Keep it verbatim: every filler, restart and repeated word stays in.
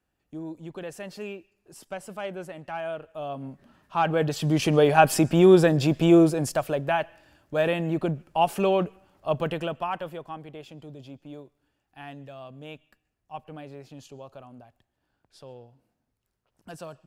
You, you could essentially specify this entire um, hardware distribution where you have C P Us and G P Us and stuff like that, wherein you could offload a particular part of your computation to the G P U and uh, make optimizations to work around that. So that's what